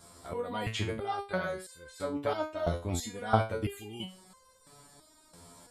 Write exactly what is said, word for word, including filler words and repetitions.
oramai celebrata, salutata, considerata, definita.